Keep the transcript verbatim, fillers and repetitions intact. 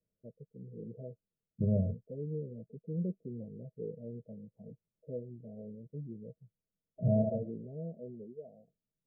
là cái kinh nghiệm thôi. Yeah. Cái là cái kiến thức chuyên ngành đó thì em cần phải thêm vào những cái gì nữa không? À. Tại vì nó em nghĩ là